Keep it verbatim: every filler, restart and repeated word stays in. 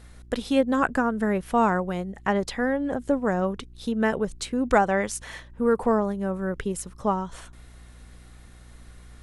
But he had not gone very far when, at a turn of the road, he met with two brothers who were quarreling over a piece of cloth.